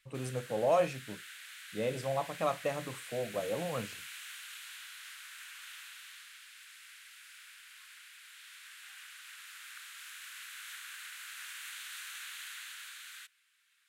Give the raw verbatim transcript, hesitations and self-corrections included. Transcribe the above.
turismo ecológico, e aí eles vão lá para aquela Terra do Fogo, aí é longe.